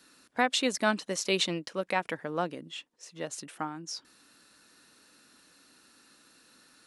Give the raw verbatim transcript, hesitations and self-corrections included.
Perhaps she has gone to the station to look after her luggage, suggested Franz.